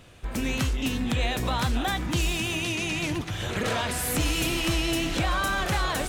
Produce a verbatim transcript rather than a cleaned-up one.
И небо над ним. Россия.